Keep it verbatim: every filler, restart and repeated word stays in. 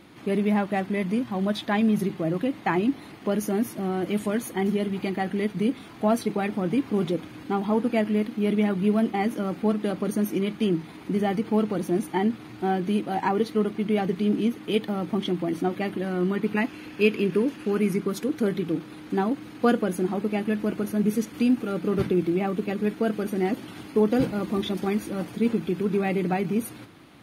Here we have calculated the how much time is required. Okay, time, persons, uh, efforts, and here we can calculate the cost required for the project. Now how to calculate? Here we have given as uh, four uh, persons in a team. These are the four persons, and uh, the uh, average productivity of the team is eight uh, function points. Now calculate uh, multiply eight into four is equals to thirty-two. Now per person, how to calculate per person? This is team pro productivity. We have to calculate per person as total uh, function points uh, three hundred fifty-two divided by this